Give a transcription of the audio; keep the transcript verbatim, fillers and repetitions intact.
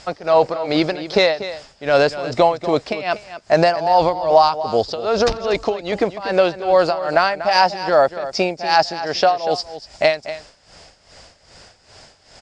one can open them, even a kid. You know, this one's going to a camp, and then all of them are lockable. So those are really cool. And you can find those doors on our nine passenger, our fifteen passenger shuttles, and